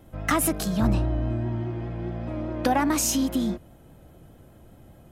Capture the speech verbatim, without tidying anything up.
和樹ヨネドラマ シーディー